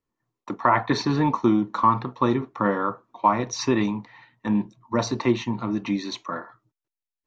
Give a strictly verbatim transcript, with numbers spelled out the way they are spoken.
The practices include contemplative prayer, quiet sitting, and recitation of the Jesus Prayer.